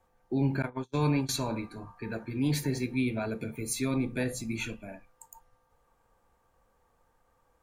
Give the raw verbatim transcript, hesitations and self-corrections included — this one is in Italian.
Un carosone insolito, che da pianista eseguiva alla perfezione i pezzi di Chopin.